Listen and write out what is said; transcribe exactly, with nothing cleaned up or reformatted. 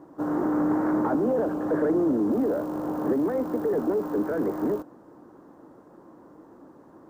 О мерах сохранения мира занимает теперь одно из центральных мест